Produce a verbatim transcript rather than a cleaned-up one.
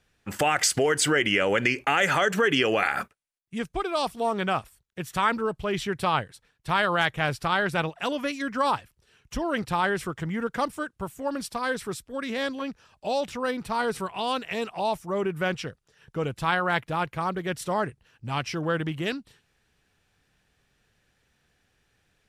Fox Sports Radio and the iHeartRadio app. You've put it off long enough. It's time to replace your tires. Tire Rack has tires that'll elevate your drive. Touring tires for commuter comfort, performance tires for sporty handling, all-terrain tires for on- and off-road adventure. Go to Tire Rack dot com to get started. Not sure where to begin?